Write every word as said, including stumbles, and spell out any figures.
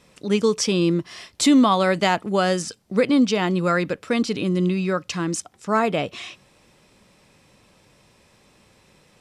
legal team to Mueller that was written in January but printed in the New York Times Friday.